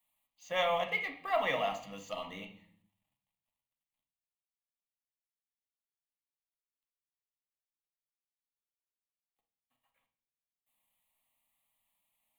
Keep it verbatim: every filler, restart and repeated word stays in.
So I think it probably a Last of Us zombie.